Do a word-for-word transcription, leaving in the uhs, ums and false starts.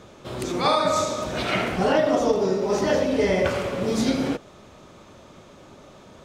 ただいま勝負押し出しにて西。